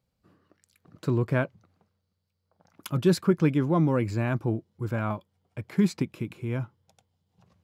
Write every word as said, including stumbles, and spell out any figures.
to look at. I'll just quickly give one more example with our acoustic kick here.